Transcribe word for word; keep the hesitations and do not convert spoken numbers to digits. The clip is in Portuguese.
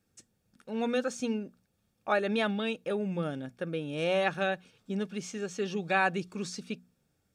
um momento assim, olha, minha mãe é humana, também erra e não precisa ser julgada e crucificada